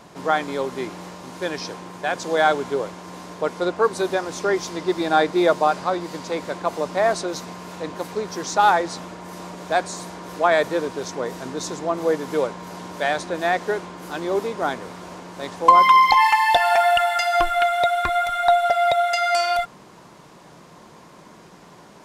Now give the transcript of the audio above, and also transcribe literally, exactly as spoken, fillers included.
grind the O D and finish it. That's the way I would do it. But for the purpose of demonstration, to give you an idea about how you can take a couple of passes and complete your size, that's why I did it this way. And this is one way to do it. Fast and accurate on the O D grinder. Thanks for watching.